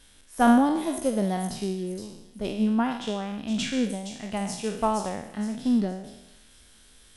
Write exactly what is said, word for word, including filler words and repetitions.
Someone has given them to you, that you might join in treason against your Father and the kingdom.